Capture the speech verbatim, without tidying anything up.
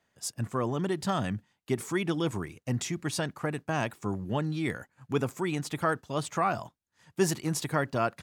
And for a limited time, get free delivery and two percent credit back for one year with a free Instacart Plus trial. Visit instacart dot